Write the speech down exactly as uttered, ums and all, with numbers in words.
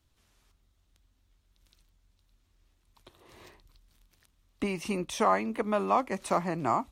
Bydd hi'n troi'n gymylog eto heno.